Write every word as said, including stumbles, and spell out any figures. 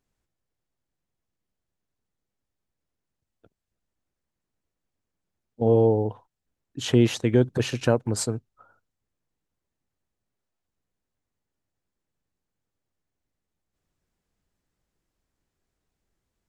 O şey işte göktaşı çarpmasın.